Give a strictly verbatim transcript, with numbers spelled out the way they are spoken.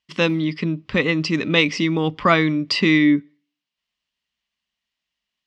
them you can put into that makes you more prone to